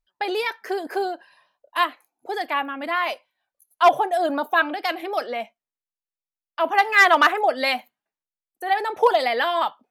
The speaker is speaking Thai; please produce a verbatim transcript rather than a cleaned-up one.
ไปเรียกคือคืออ่ะผู้จัดการมาไม่ได้เอาคนอื่นมาฟังด้วยกันให้หมดเลยเอาพนักงานออกมาให้หมดเลยจะได้ไม่ต้องพูดหลายๆรอบ